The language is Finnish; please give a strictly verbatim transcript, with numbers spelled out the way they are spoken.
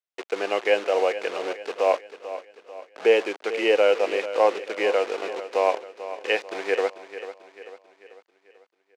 sitten mennään kentällä, vaikka ne on nyt tota, B-tyttökierroita, niin A-tyttökierroita on tota, ehtinyt hirveästi.